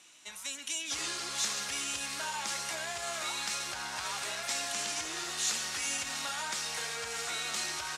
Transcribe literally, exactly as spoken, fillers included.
And thinking you should be my girl. I've been thinking you should be my girl.